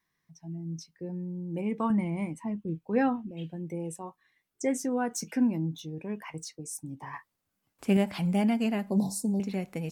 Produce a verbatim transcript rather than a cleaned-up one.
저는 지금 멜번에 살고 있고요. 멜번대에서 재즈와 즉흥 연주를 가르치고 있습니다. 제가 간단하게라고 말씀을 드렸더니